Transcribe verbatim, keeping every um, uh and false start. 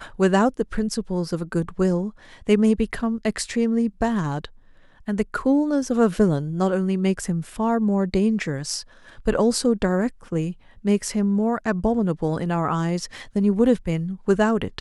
Without the principles of a good will, they may become extremely bad, and the coolness of a villain not only makes him far more dangerous, but also directly makes him more abominable in our eyes than he would have been without it.